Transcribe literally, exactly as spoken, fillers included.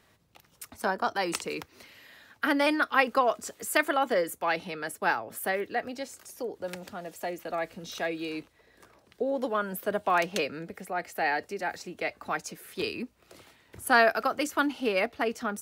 So I got those two. And then I got several others by him as well. So let me just sort them kind of so that I can show you all the ones that are by him, because like I say, I did actually get quite a few. So I got this one here, Playtime